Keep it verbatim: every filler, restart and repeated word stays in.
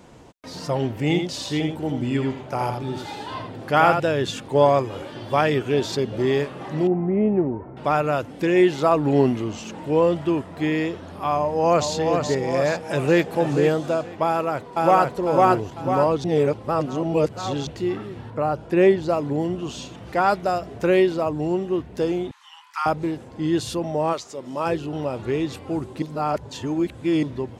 São vinte e cinco mil tablets. Cada escola vai receber, no mínimo, para três alunos, quando que a O C D E recomenda para quatro alunos. Nós temos uma para três alunos, cada três alunos tem um tablet. Isso mostra mais uma vez porque dá o